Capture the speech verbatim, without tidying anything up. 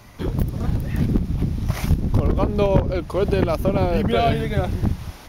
Colgando el cohete en la zona de...